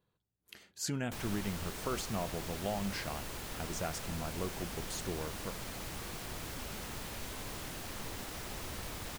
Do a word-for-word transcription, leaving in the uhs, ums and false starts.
Soon after reading her first novel, The Long Shot, I was asking my local bookstore for